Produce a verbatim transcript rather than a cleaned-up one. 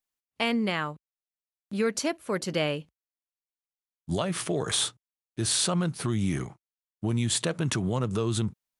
And now, your tip for today. Life force is summoned through you when you step into one of those